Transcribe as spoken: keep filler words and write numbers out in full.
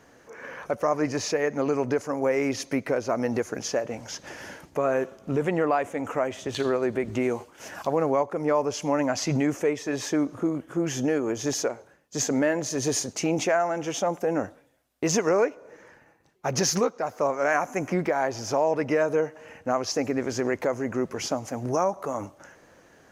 I probably just say it in a little different ways because I'm in different settings. But living your life in Christ is a really big deal. I want to welcome you all this morning. I see new faces. Who, who, who's new? Is this a, is this a men's, is this a teen challenge or something? Or is it really? I just looked, I thought, I think you guys is all together. And I was thinking it was a recovery group or something. Welcome.